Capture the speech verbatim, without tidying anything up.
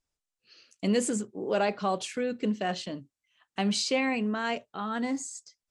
And this is what I call true confession. I'm sharing my honest